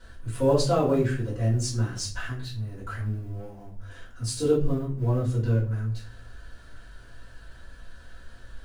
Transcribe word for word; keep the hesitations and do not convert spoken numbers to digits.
We forced our way through the dense mass packed near the Kremlin wall and stood upon one of the dirt mountains.